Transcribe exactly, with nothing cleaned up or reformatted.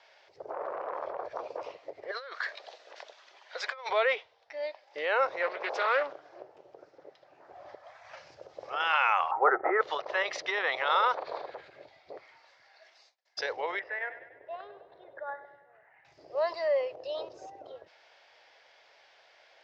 Hey Luke, how's it going, buddy? Good. Yeah? You having a good time? Wow, what a beautiful Thanksgiving, huh? Say, what were we saying? Thank you, God. Wonder Thanksgiving.